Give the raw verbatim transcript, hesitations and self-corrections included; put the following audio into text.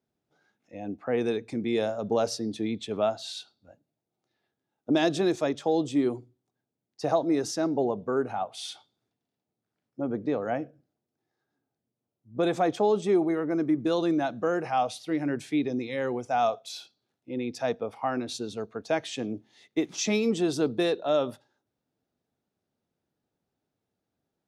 and pray that it can be a, a blessing to each of us. But imagine if I told you to help me assemble a birdhouse. No big deal, right? But if I told you we were going to be building that birdhouse three hundred feet in the air without any type of harnesses or protection, it changes a bit of